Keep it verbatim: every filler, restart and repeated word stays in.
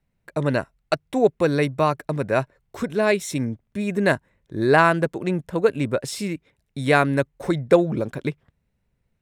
ꯑꯃꯅ ꯑꯇꯣꯞꯄ ꯂꯩꯕꯥꯛ ꯑꯃꯗ ꯈꯨꯠꯂꯥꯏꯁꯤꯡ ꯄꯤꯗꯨꯅ ꯂꯥꯟꯗ ꯄꯨꯛꯅꯤꯡ ꯊꯧꯒꯠꯂꯤꯕ ꯑꯁꯤ ꯌꯥꯝꯅ ꯈꯣꯏꯗꯧ ꯂꯪꯈꯠꯂꯤ꯫